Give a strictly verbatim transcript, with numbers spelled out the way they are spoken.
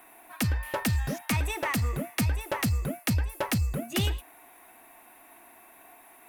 Ajay बाबू, Ajay बाबू, Ajay बाबू जी।